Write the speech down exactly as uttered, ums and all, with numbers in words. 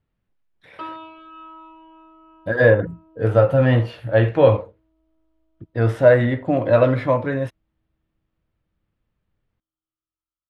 É, exatamente. Aí, pô, eu saí com. Ela me chamou pra ir